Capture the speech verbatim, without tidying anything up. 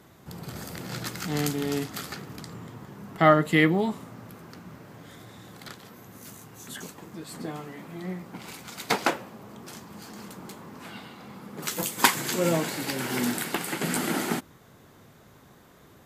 and a power cable. Let's go put this down right here. What else is there?